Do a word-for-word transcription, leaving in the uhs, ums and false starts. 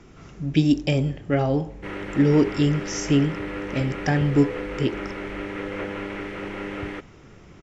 B N Rao, Low Ing Sing and Tan Boon Teik.